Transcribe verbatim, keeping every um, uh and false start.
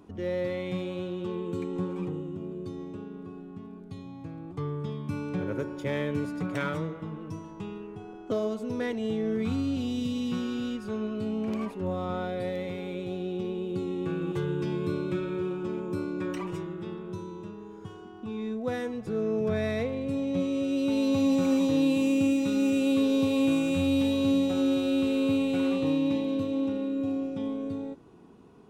Today, another chance to count those many reasons why. You went away.